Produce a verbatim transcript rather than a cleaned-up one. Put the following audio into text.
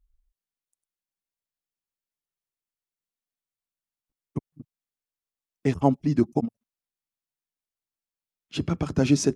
est rempli de comment. Je n'ai pas partagé cette